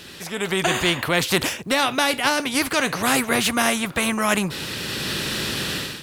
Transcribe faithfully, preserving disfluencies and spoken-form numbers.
It's going to be the big question. Now, mate, um, you've got a great resume. You've been writing